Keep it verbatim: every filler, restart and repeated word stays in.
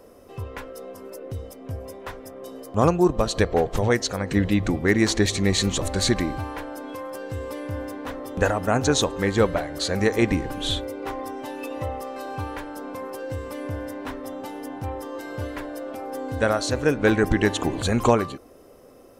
Nalambur Bus Depot provides connectivity to various destinations of the city. There are branches of major banks and their A T Ms. There are several well-reputed schools and colleges.